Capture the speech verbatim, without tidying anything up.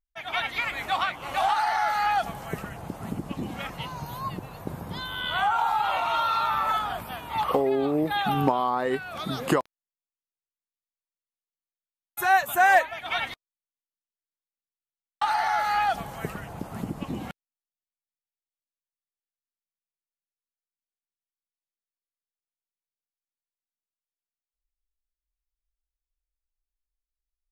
Oh my God. Set, set!